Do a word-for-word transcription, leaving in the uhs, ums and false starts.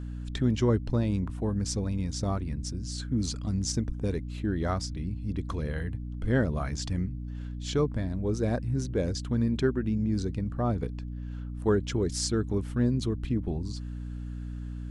to enjoy playing before miscellaneous audiences whose unsympathetic curiosity, he declared, paralyzed him, Chopin was at his best when interpreting music in private, for a choice circle of friends or pupils.